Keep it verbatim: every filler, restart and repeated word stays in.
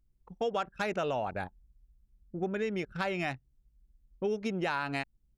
ก็วัดไข้ตลอดอ่ะกูก็ไม่ได้มีไข้ไงกูกินยาไง